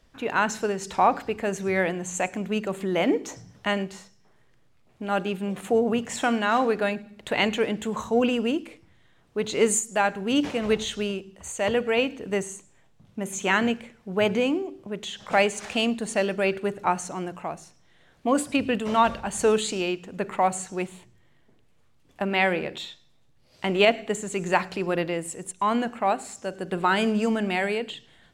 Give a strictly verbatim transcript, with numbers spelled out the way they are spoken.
You asked for this talk because we are in the second week of Lent, and not even four weeks from now we're going to enter into Holy Week, which is that week in which we celebrate this messianic wedding which Christ came to celebrate with us on the cross. Most people do not associate the cross with a marriage, and yet this is exactly what it is. It's on the cross that the divine human marriage,